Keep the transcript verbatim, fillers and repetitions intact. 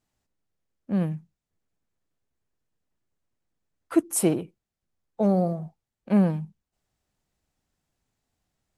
응. 그치. 어, 응.